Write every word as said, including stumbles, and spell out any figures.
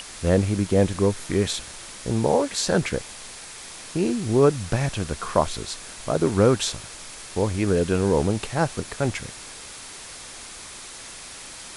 Then he began to grow fiercer and more eccentric. He would batter the crosses by the roadside, for he lived in a Roman Catholic country.